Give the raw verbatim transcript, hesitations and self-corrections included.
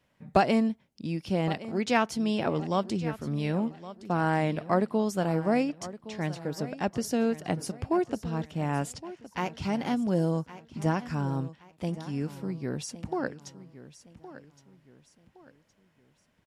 button. You can button. reach out to me. I would love to hear from you. Find articles that I write, transcripts of episodes, and support the podcast at ken m will dot com. Thank you for your support.